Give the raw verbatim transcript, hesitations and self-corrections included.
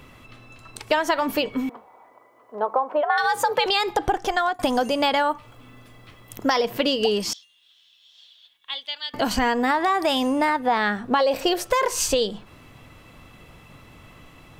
Vamos a confirmar. No confirmamos un pimiento porque no tengo dinero. Vale, frigis. Alternativa. O sea, nada de nada. Vale, hipster sí.